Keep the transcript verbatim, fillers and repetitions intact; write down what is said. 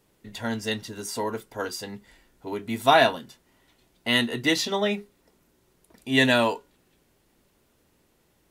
it turns into the sort of person who would be violent. And additionally, you know,